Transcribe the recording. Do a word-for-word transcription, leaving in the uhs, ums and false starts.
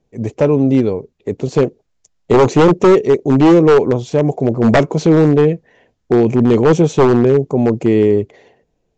de estar hundido. Entonces, en Occidente, eh, hundido lo, lo asociamos como que un barco se hunde, o tus negocios se hunden, como que